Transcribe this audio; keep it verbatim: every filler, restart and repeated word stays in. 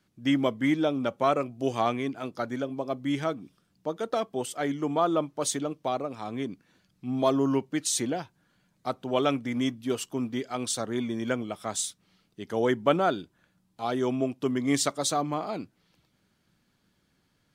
Di mabilang na parang buhangin ang kanilang mga bihag. Pagkatapos ay lumalampas silang parang hangin. Malulupit sila at walang dinidiyos kundi ang sarili nilang lakas. Ikaw ay banal, ayaw mong tumingin sa kasamaan.